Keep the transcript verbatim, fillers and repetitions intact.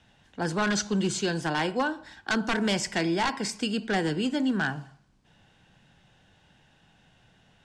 Les bones condicions de l'aigua han permès que el llac estigui ple de vida animal.